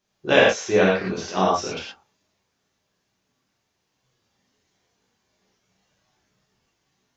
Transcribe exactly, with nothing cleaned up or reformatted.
This, the alchemist answered.